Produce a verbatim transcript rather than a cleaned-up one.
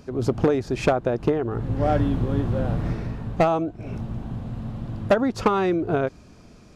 It was the police that shot that camera. Why do you believe that? Um, every time uh,